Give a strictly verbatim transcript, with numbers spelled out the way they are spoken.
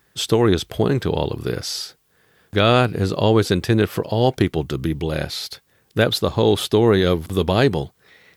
story is pointing to all of this. God has always intended for all people to be blessed. That's the whole story of the Bible.